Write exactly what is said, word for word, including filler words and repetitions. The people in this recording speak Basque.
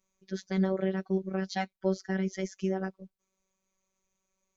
dituzten aurrerako urratsak poz garai zaizkidalako.